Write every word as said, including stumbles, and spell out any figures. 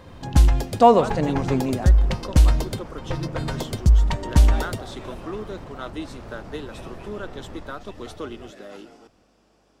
Todos tenemos dignidad. Si conclude con una visita della struttura che ha ospitato questo Linux Day.